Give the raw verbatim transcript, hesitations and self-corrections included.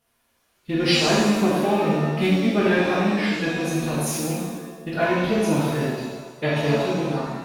Wir beschreiben die Verformung gegenüber der ukrainischen Repräsentation mit einem Tensorfeld, erklärte Müller.